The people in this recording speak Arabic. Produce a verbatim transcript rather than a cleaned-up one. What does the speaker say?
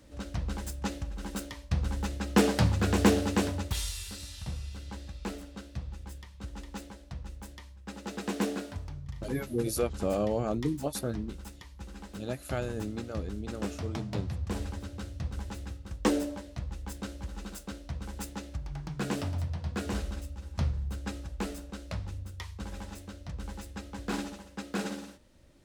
ايوه بالظبط. اه هو عندهم اصلا المي- هناك فعلا المينا المينا مشهور جدا.